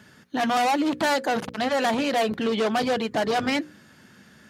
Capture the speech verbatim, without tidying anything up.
La nueva lista de canciones de la gira incluyó mayoritariamente